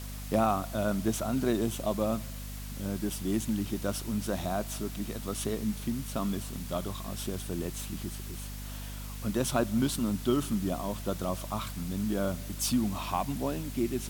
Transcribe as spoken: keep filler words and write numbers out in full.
Ja, äh, das andere ist aber äh, das Wesentliche, dass unser Herz wirklich etwas sehr Empfindsames und dadurch auch sehr Verletzliches ist. Und deshalb müssen und dürfen wir auch darauf achten, wenn wir Beziehung haben wollen, geht es